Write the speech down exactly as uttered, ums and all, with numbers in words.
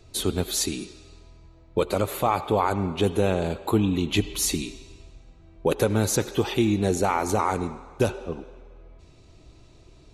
نفسي وترفعت عن جدى كل جبسي، وتماسكت حين زعزعني الدهر